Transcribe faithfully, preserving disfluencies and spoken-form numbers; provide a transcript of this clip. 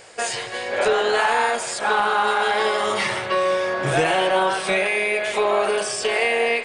The last smile that I'll fake for the sake